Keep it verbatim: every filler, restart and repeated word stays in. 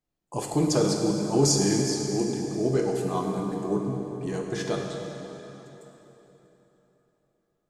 Aufgrund seines guten Aussehens wurden ihm Probeaufnahmen angeboten, die er bestand.